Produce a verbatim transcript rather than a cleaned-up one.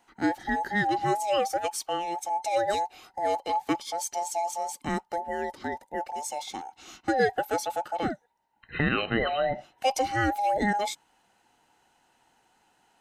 If you Cuba has years of experience in dealing with infectious diseases at the World Health Organization. Hello, Professor Fukuda. Hello. Good to have you on the show.